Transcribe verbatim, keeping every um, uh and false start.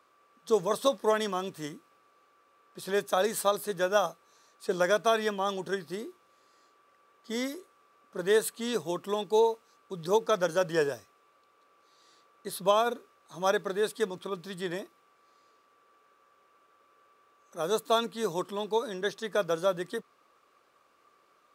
जो वर्षों पुरानी मांग थी, पिछले चालीस साल से ज़्यादा से लगातार ये मांग उठ रही थी कि प्रदेश की होटलों को उद्योग का दर्जा दिया जाए। इस बार हमारे प्रदेश के मुख्यमंत्री जी ने राजस्थान की होटलों को इंडस्ट्री का दर्जा देके